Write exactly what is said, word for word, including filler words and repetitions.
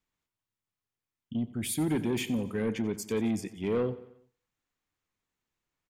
He pursued additional graduate studies at Yale.